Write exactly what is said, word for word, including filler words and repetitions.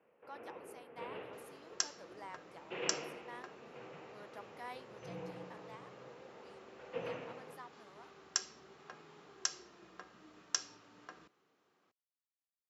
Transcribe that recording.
Có chậu san đá nhỏ xíu, nó tự làm chậu xi măng, vừa trồng cây vừa trang trí bằng đá đẹp ở bên sông nữa.